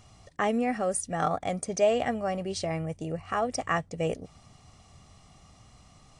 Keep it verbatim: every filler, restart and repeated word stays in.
I'm your host, Mel, and today I'm going to be sharing with you how to activate